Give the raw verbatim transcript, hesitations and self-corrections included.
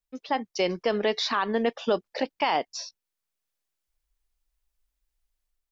plentyn gymryd rhan yn y clwb criced.